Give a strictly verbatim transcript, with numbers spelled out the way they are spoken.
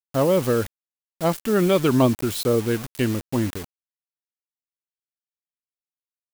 However, after another month or so, they became acquainted.